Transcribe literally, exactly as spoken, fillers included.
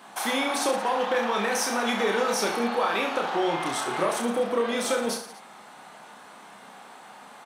Fim, o São Paulo permanece na liderança com quarenta pontos. O próximo compromisso é no